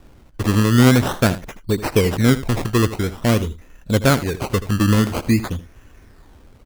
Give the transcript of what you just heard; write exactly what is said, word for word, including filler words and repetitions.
It is an enormous fact which there is no possibility of hiding, and about which there can be no disputing.